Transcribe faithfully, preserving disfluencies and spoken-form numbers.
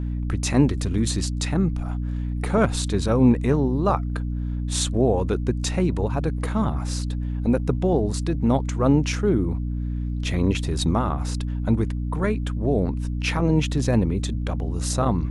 pretended to lose his temper, cursed his own ill luck, swore that the table had a cast, and that the balls did not run true, changed his mast, and with great warmth challenged his enemy to double the sum.